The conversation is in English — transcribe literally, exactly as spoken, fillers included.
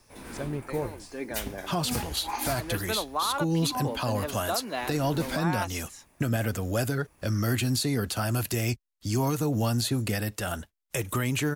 Send me quarters. Dig on there. Hospitals, factories, schools, and power plants, they all depend on you. No matter the weather, emergency, or time of day, you're the ones who get it done. At Grainger,